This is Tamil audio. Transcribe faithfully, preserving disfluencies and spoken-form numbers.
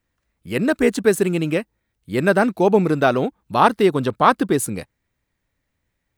என்ன பேச்சு பேசுறீங்க நீங்க? என்னதான் கோபம் இருந்தாலும் வார்த்தைய கொஞ்சம் பாத்து பேசுங்க.